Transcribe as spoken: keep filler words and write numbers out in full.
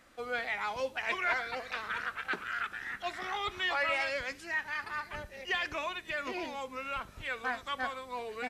我操你！哎呀，呀，狗的节目我们了，也是他妈的我们。